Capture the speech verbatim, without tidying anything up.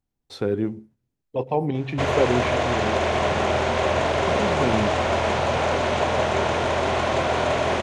Série totalmente diferente de outras. Tudo bem.